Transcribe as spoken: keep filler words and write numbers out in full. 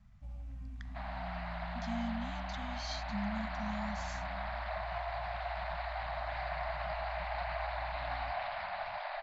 Геометрия, седьмой класс.